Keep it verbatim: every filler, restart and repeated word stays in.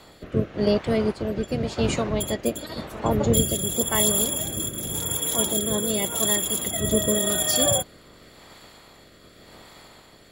একটু লেট হয়ে গেছিলো দেখে আমি সেই সময়টাতে অঞ্জলিটা দিতে পারিনি, ওই জন্য আমি এখন আর কি একটু পুজো করে নিচ্ছি।